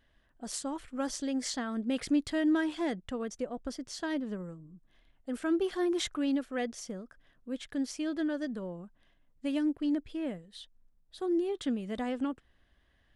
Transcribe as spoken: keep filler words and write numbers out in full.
A soft rustling sound makes me turn my head towards the opposite side of the room, and from behind a screen of red silk, which concealed another door, the young queen appears, so near to me that I have not...